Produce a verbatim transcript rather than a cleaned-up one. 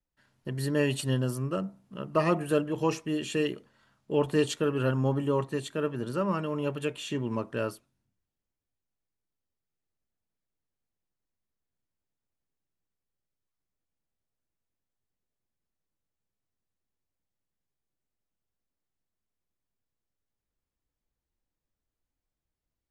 E, Bizim ev için en azından e, daha güzel bir hoş bir şey ortaya çıkarabilir. Hani mobilya ortaya çıkarabiliriz ama hani onu yapacak kişiyi bulmak lazım.